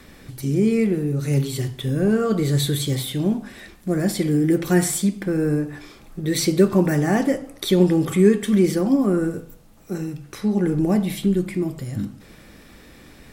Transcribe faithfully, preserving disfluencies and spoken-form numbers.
Le réalisateur, des associations. Voilà, c'est le, le principe euh, de ces docs en balade qui ont donc lieu tous les ans euh, euh, pour le mois du film documentaire.